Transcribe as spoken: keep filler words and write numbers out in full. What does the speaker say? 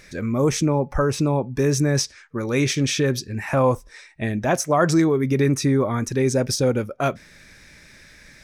emotional, personal, business, relationships, and health. And that's largely what we get into on today's episode of Up.